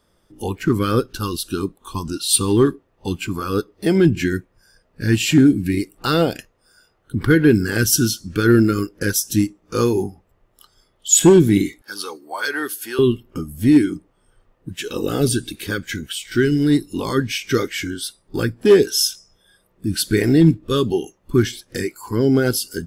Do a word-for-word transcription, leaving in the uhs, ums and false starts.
ultraviolet telescope called the Solar Ultraviolet Imager S U V I, compared to NASA's better-known S D O. S U V I has a wider field of view, which allows it to capture extremely large structures like this. The expanding bubble pushed a coronal mass